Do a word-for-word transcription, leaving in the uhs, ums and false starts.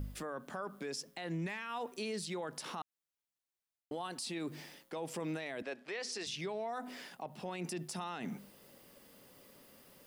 for a purpose, and now is your time. I want to go from there, that this is your appointed time.